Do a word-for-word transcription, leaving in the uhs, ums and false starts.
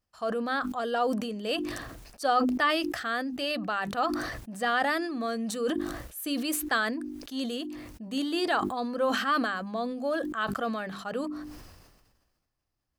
हरूमा अलाउद्दिनले चगताई खानतेबाट जारान मन्जुर, सिविस्तान, किली, दिल्ली र अमरोहामा मङ्गोल आक्रमणहरू